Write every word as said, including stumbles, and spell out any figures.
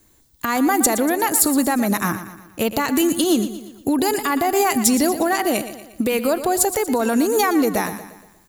ᱟᱭᱢᱟ ᱡᱟᱹᱨᱩᱲᱟᱱᱟᱜ ᱥᱩᱵᱤᱫᱷᱟ ᱢᱮᱱᱟᱜᱼᱟ᱾ ᱮᱴᱟᱜ ᱫᱤᱱ ᱤᱧ ᱩᱰᱟᱹᱱ ᱟᱰᱟ ᱨᱮᱭᱟᱜ ᱡᱤᱨᱟᱹᱣ ᱚᱲᱟᱜ ᱨᱮ ᱵᱮᱜᱚᱨ ᱯᱚᱭᱥᱟᱛᱮ ᱵᱚᱞᱚᱱᱤᱧ ᱧᱟᱢ ᱞᱮᱫᱟ᱾